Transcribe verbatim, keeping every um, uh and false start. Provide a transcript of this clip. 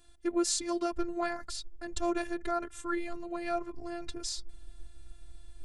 It was sealed up in wax, and Tota had got it free on the way out of Atlantis.